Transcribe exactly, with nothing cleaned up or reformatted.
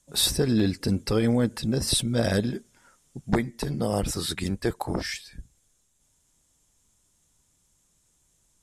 S tallelt n tɣiwant n At Smaɛel, wwin-ten ɣer teẓgi n Takkuct.